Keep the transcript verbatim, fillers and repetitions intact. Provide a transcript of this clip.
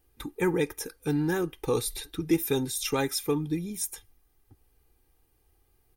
to erect an outpost to defend strikes from the east.